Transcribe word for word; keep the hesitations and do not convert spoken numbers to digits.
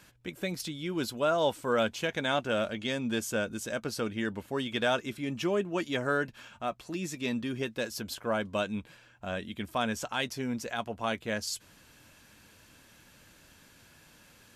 Big thanks to you as well for uh, checking out, uh, again, this uh, this episode here before you get out. If you enjoyed what you heard, uh, please, again, do hit that subscribe button. Uh, you can find us iTunes, Apple Podcasts,